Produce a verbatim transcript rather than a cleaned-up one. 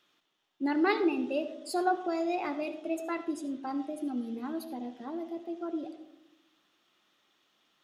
Normalmente, solo puede haber tres participantes nominados para cada categoría.